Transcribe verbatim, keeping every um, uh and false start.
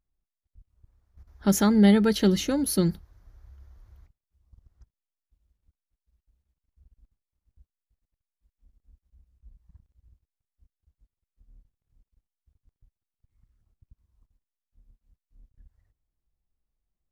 Hasan merhaba, çalışıyor musun?